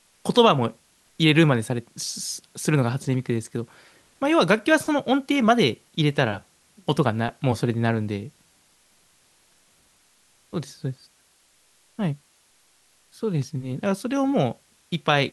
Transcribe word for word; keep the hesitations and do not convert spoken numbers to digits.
言葉も入れるまでされ、すするのが初音ミクですけど、まあ、要は楽器はその音程まで入れたら音がな、もうそれでなるんで、そうです、そうです。はい。そうですね。だからそれをもういっぱい